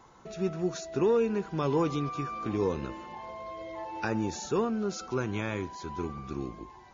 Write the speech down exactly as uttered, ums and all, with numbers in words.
ветви двух стройных молоденьких кленов. Они сонно склоняются друг к другу.